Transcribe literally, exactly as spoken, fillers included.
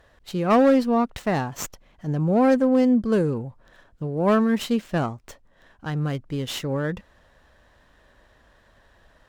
She always walked fast, and the more the wind blew, the warmer she felt, I might be assured.